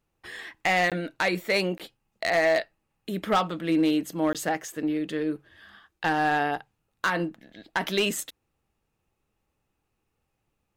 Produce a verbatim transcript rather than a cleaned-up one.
Um, I think uh, he probably needs more sex than you do. Uh, and at least